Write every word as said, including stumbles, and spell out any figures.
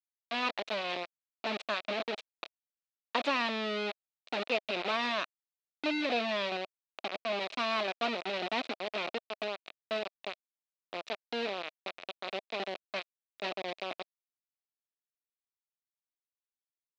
ภาพอาจารย์บัญชาคณะอาจารย์สังเกตเห็นว่าไม่มีรายงานของทางนาซาแล้วก็หน่วยงานด้านสิ่งแวดล้อมที่พัฒนาประเทศหลังจากที่การเดินทางการเดินทาง